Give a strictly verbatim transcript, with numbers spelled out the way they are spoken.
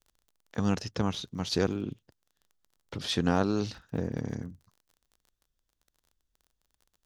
es un artista mar- marcial profesional. eh,